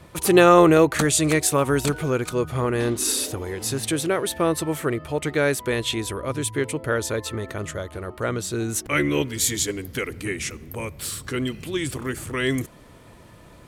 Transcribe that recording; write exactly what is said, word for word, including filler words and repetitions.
To know, no cursing ex-lovers or political opponents. The Weird Sisters are not responsible for any poltergeists, banshees, or other spiritual parasites you may contract on our premises. I know this is an interrogation, but can you please refrain